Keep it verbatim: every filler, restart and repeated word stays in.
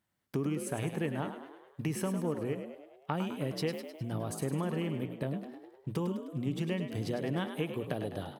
ᱛᱩᱨᱩᱭ ᱥᱟᱹᱦᱤᱛ ᱨᱮᱱᱟᱜ ᱰᱤᱥᱮᱢᱵᱚᱨ ᱨᱮ ᱟᱭ ᱮᱭᱤᱪ ᱮᱯᱷ ᱱᱟᱣᱟ ᱥᱮᱨᱢᱟ ᱨᱮ ᱢᱤᱫᱴᱟᱝ ᱫᱚᱞ ᱱᱤᱭᱩᱡᱤᱞᱮᱱᱰ ᱵᱷᱮᱡᱟ ᱨᱮᱱᱟᱜ ᱮ ᱜᱚᱴᱟ ᱞᱮᱫᱟ ᱾